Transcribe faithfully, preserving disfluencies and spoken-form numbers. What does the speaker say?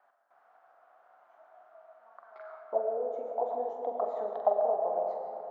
Очень вкусная штука все это попробовать.